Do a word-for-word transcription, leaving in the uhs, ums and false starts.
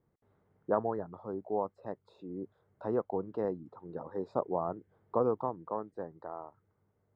有無人去過赤柱體育館嘅兒童遊戲室玩？嗰度乾唔乾淨㗎？